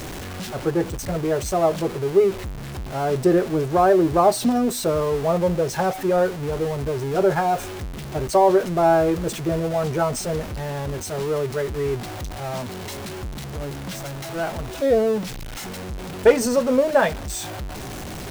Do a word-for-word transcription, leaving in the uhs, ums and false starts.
I predict it's going to be our sellout book of the week. I did it with Riley Rossmo, so one of them does half the art and the other one does the other half. But it's all written by Mister Daniel Warren Johnson, and it's a really great read. Um, really excited for that one too. Phases of the Moon Knight.